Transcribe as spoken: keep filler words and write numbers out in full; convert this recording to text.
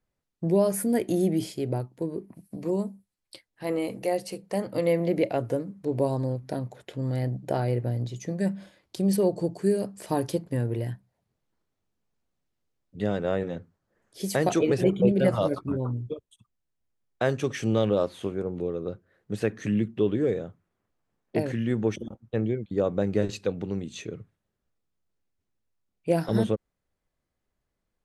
Bu aslında iyi bir şey bak. Bu bu hani gerçekten önemli bir adım bu bağımlılıktan kurtulmaya dair bence. Çünkü kimse o kokuyu fark etmiyor bile. Yani aynen. Hiç En fa çok mesela elindekini bile neyden rahatsız farkında oluyorum? olmuyor. En çok şundan rahatsız oluyorum bu arada. Mesela küllük doluyor ya. O Evet. küllüğü boşaltırken diyorum ki ya ben gerçekten bunu mu içiyorum? Ya ha Ama sonra